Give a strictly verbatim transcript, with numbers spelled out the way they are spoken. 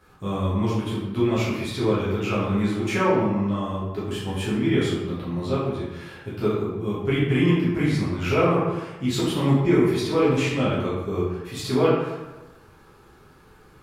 Может быть, вот до нашего фестиваля этот жанр не звучал, но, на, допустим, во всем мире, особенно там на Западе, это при, принятый, признанный жанр. И, собственно, мы первый фестиваль начинали как фестиваль